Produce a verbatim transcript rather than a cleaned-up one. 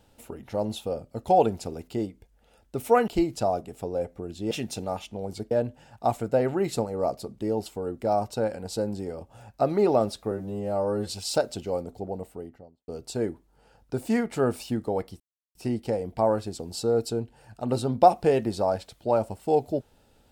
free transfer. According to L'Équipe, the French key target for Le Parisien international is again after they recently wrapped up deals for Ugarte and Asensio, and Milan Skriniar is set to join the club on a free transfer too. The future of Hugo Ekitike in Paris is uncertain, and as Mbappe desires to play off a focal